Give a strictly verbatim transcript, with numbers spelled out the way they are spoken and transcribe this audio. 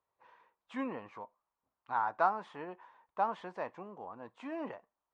军人说啊，当时当时在中国呢，军人